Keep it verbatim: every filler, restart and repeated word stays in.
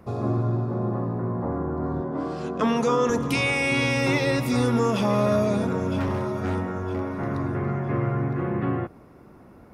I'm gonna give you my heart.